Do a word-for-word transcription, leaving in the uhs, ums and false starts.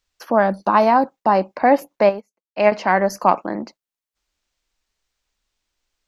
for a buyout by Perth-based Air Charter Scotland.